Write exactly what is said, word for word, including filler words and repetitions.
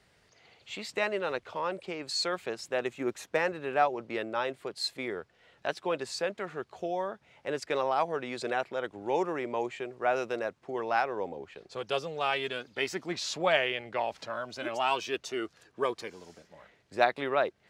She's standing on a concave surface that, if you expanded it out, would be a nine-foot sphere. That's going to center her core, and it's going to allow her to use an athletic rotary motion rather than that poor lateral motion. So it doesn't allow you to basically sway in golf terms, and it allows you to rotate a little bit more. Exactly right.